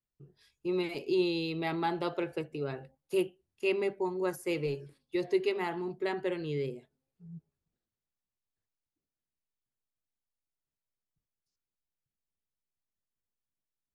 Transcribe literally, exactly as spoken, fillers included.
y me, y me han mandado para el festival. ¿Qué, qué me pongo a hacer? Ve? Yo estoy que me armo un plan, pero ni idea.